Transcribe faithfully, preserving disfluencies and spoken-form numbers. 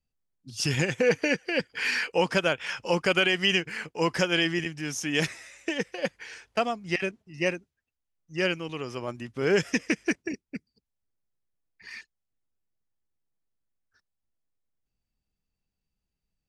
O kadar, o kadar eminim, o kadar eminim diyorsun ya. Tamam, yarın, yarın, yarın olur o zaman deyip.